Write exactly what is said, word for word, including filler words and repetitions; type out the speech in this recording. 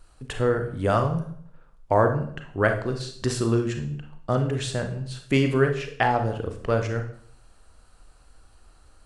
her young, ardent, reckless, disillusioned, under sentence, feverish, avid of pleasure.